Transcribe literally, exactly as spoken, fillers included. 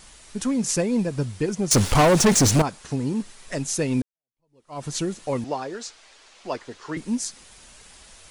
Between saying that the business of politics is not clean and saying that public officers are liars, like the Cretans,